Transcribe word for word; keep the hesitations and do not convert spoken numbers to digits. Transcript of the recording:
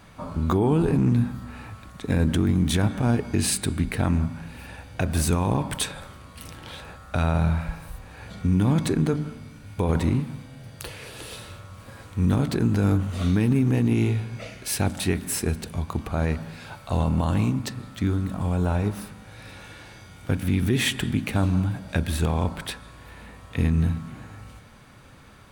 Goal in uh, doing japa is to become absorbed, uh, not in the body, not in the many, many subjects that occupy our mind during our life, but we wish to become absorbed in